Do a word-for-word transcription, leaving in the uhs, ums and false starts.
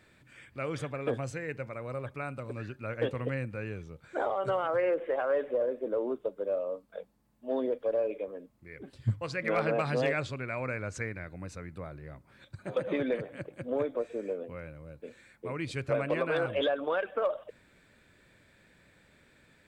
La usa para las macetas, para guardar las plantas cuando hay tormenta y eso. No, no, a veces, a veces, a veces lo uso, pero muy esporádicamente. Bien. O sea que no, vas, no, vas no a llegar es... sobre la hora de la cena, como es habitual, digamos. Posiblemente, muy posiblemente. Bueno, bueno. Sí, Mauricio, esta bueno, mañana... el almuerzo...